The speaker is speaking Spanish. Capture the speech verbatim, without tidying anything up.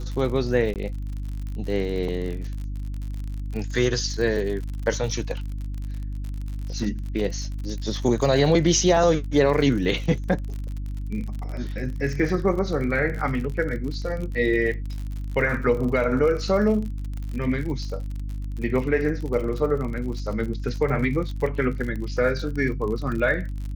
juegos de de first eh, person shooter. Sí. Pies. Entonces jugué con alguien muy viciado y era horrible. Es que esos juegos online, a mí lo que me gustan, eh, por ejemplo, jugarlo solo no me gusta. League of Legends, jugarlo solo no me gusta. Me gusta es con amigos, porque lo que me gusta de esos videojuegos online